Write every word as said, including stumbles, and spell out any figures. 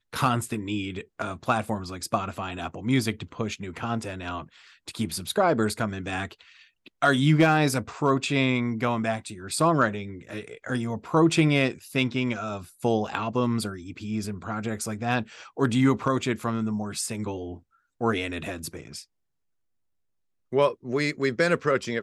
constant need of platforms like Spotify and Apple Music to push new content out to keep subscribers coming back. Are you guys approaching, going back to your songwriting, are you approaching it thinking of full albums or E Ps and projects like that? Or do you approach it from the more single oriented headspace? Well, we, we've been approaching it